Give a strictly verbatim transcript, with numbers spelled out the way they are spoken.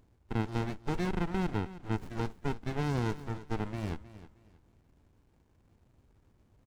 Tras la victoria romana, la ciudad perdió la autonomía.